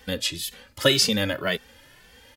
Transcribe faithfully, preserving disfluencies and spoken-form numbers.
that she's placing in it right.